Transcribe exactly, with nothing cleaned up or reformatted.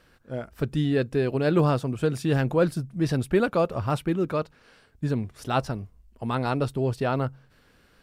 Ja. Fordi at uh, Ronaldo har, som du selv siger, han kunne altid, hvis han spiller godt og har spillet godt, ligesom Zlatan og mange andre store stjerner,